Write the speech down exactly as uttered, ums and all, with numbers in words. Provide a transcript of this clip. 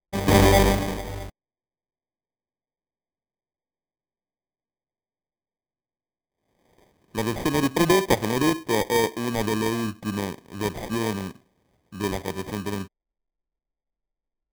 La versione riprodotta, come detto, è una delle ultime versioni della quattrocentoventi.